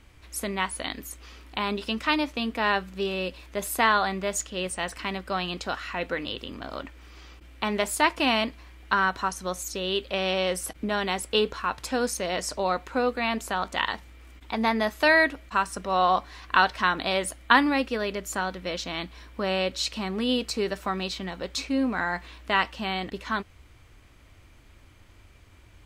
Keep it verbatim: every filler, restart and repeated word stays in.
senescence. And you can kind of think of the, the cell in this case as kind of going into a hibernating mode. And the second uh, possible state is known as apoptosis, or programmed cell death. And then the third possible outcome is unregulated cell division, which can lead to the formation of a tumor that can become